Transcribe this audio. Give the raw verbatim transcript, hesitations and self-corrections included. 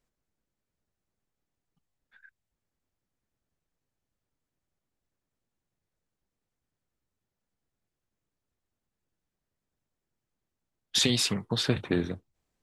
Sim, sim, com certeza.